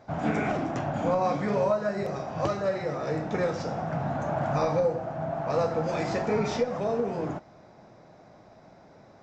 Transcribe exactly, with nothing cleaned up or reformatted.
Ó, viu? Olha aí, ó. Olha aí, ó. A imprensa. A roupa. Ela tomou. Isso é preencher a bola no ouro.